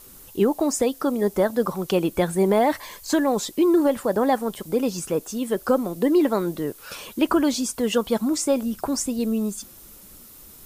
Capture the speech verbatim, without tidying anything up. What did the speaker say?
Et au Conseil communautaire de Grand Quelle et Terres et Mers se lance une nouvelle fois dans l'aventure des législatives comme en deux mille vingt-deux. L'écologiste Jean-Pierre Mousselli, conseiller municipal